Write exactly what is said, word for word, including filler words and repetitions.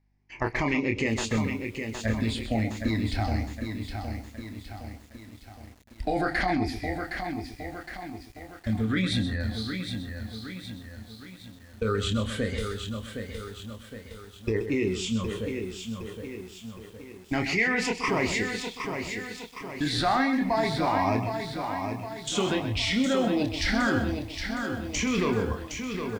are coming against him at this point in time. Overcome with fear. Overcome with fear. Overcome with fear. And the reason is, the reason is, the reason is, the reason is, there is no faith. There is no faith. There is no faith. There is no faith. There is no faith. Now here is a crisis designed by God so that Judah will turn to the Lord.